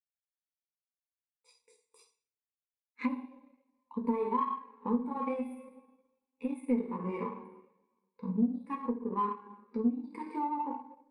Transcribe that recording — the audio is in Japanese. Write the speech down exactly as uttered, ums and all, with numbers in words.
はい、答えは本当です。Es verdadero。ドミニカ国はドミニカ共和国